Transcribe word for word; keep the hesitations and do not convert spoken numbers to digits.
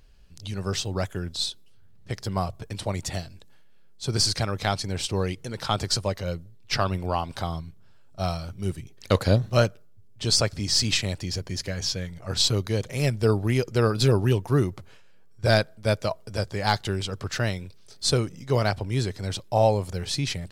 Universal Records picked him up in twenty ten. So this is kind of recounting their story in the context of like a charming rom-com uh, movie. Okay. But just like these sea shanties that these guys sing are so good, and they're real. They're, they're a real group that that the that the actors are portraying. So you go on Apple Music and there's all of their sea shanties.